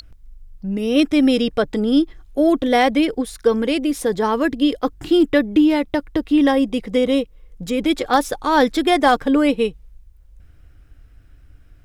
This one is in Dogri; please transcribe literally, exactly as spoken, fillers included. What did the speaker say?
में ते मेरी पत्नी होटलै दे उस कमरे दी सजावट गी अक्खीं टड्डियै टकटकी लाई दिखदे रेह् जेह्‌दे च अस हाल च गै दाखल होए हे।